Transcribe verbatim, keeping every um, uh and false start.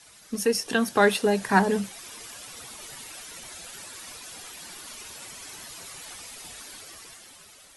Não sei se o transporte lá é caro.